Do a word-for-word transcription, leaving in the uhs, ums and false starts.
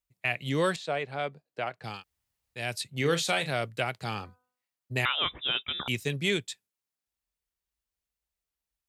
at your site hub dot com. That's your site hub dot com. Now, Ethan Butte.